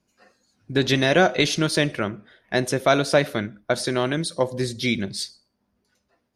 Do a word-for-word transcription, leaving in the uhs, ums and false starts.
The genera "Ischnosentrum" and "Cephalosiphon" are synonyms of this genus.